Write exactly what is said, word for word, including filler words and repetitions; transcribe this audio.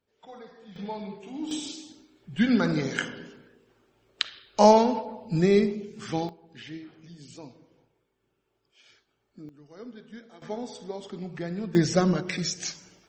collectivement nous tous, d'une manière, en évangélisant. Le royaume de Dieu avance lorsque nous gagnons des âmes à Christ.